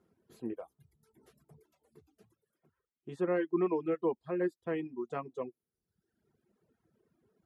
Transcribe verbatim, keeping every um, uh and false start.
있습니다. 이스라엘군은 오늘도 팔레스타인 무장정